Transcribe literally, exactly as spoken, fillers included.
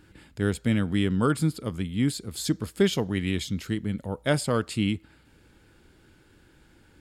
There has been a reemergence of the use of superficial radiation treatment, or S R T,